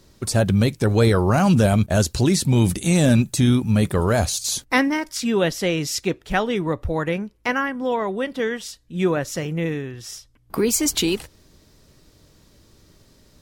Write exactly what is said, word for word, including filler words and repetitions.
had to make their way around them as police moved in to make arrests. And that's U S A's Skip Kelly reporting, and I'm Laura Winters, U S A News. Greece is cheap.